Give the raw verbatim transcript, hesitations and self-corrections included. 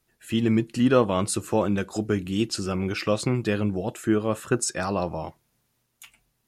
Viele Mitglieder waren zuvor in der Gruppe G zusammengeschlossen, deren Wortführer Fritz Erler war.